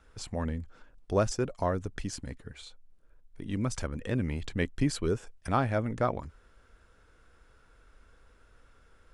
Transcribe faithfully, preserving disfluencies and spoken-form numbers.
this morning, "Blessed are the peacemakers." But you must have an enemy to make peace with, and I haven't got one.